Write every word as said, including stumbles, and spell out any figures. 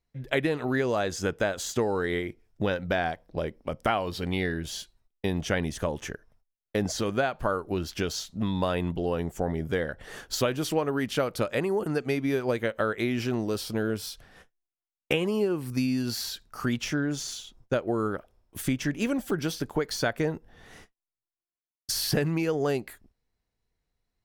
I didn't realize that that story went back like a thousand years in Chinese culture. And so that part was just mind-blowing for me there. So I just want to reach out to anyone that maybe like our Asian listeners, any of these creatures that were featured, even for just a quick second, send me a link.